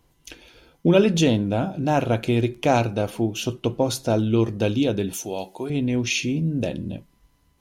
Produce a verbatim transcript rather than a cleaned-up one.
Una leggenda narra che Riccarda fu sottoposta all'ordalia del fuoco e ne uscì indenne.